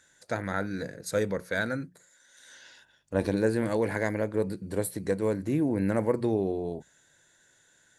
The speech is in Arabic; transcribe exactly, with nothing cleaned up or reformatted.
افتح محل سايبر فعلا. انا كان لازم اول حاجه اعملها جراد- دراسه الجدول دي، وان انا برضو